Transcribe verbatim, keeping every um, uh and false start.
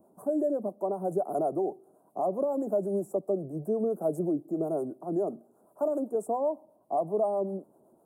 할례를 받거나 하지 않아도 아브라함이 가지고 있었던 믿음을 가지고 있기만 하면 하나님께서 아브라함